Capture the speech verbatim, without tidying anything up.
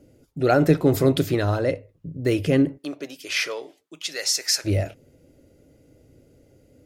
Durante il confronto finale, Daken impedì che Shaw uccidesse Xavier.